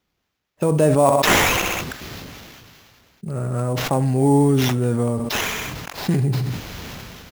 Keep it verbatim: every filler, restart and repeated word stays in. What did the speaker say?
É o DevOps. Ah, o famoso DevOps.